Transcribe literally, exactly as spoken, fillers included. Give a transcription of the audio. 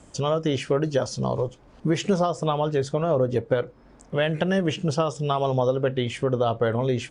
తర్వాత ఈశ్వరుడు చేస్తున్నాం రోజు. విష్ణు సహస్రనామాలు చేసుకుని ఎవరో చెప్పారు. వెంటనే విష్ణు సహస్రనామాలు మొదలుపెట్టి ఈశ్వరుడు దాపేయడం వల్ల